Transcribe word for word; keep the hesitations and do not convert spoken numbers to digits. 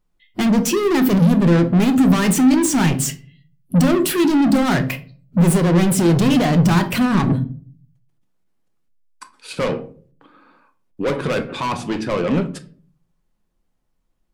And the T N F inhibitor may provide some insights. Don't treat in the dark. Visit Orencia Data dot com. So, what could I possibly tell you? I'm going to